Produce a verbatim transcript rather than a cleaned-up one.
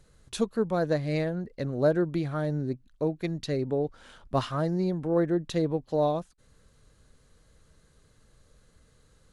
took her by the hand and led her behind the oaken table, behind the embroidered tablecloth.